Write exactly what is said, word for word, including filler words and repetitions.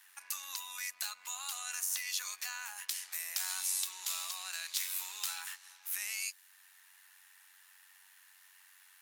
Tu Itabora se jogar, é a sua hora de voar. Vem.